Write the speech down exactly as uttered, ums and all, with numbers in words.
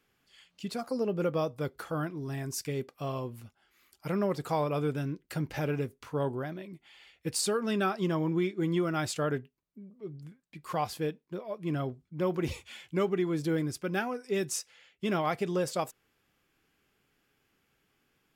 Can you talk a little bit about the current landscape of, I don't know what to call it other than competitive programming? It's certainly not, you know, when we, when you and I started CrossFit, you know, nobody, nobody was doing this, but now it's, you know, I could list off